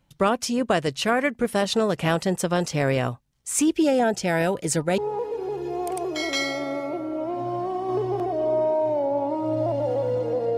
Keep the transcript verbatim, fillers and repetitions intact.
Brought to you by the Chartered Professional Accountants of Ontario. C P A Ontario is a reg-